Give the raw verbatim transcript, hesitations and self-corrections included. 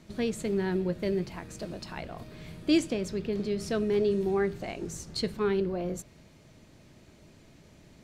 placing them within the text of a title. These days we can do so many more things to find ways